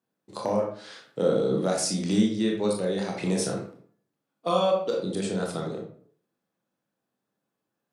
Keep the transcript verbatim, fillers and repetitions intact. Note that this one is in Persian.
کار وسیله باز برای هپینس هم اینجاشو نفهمیدم.